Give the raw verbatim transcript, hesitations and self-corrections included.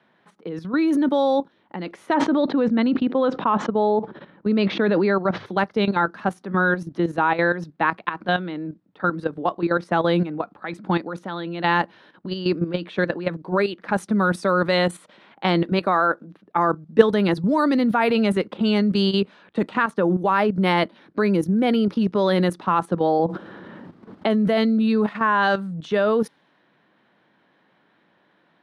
is reasonable and accessible to as many people as possible. We make sure that we are reflecting our customers' desires back at them in terms of what we are selling and what price point we're selling it at. We make sure that we have great customer service and make our our building as warm and inviting as it can be, to cast a wide net, bring as many people in as possible. And then you have Joe